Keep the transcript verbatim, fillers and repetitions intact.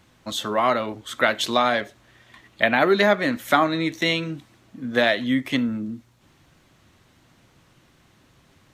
on Serato Scratch Live, and I really haven't found anything that you can